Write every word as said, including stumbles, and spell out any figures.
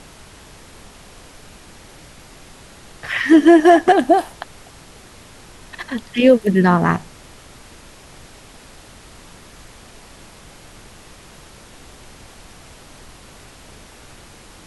这又不知道啦。